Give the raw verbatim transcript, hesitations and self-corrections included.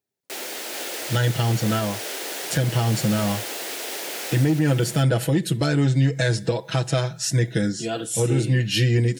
nine pounds an hour, ten pounds an hour. It made me understand that for you to buy those new S. Carter sneakers or those new G Unit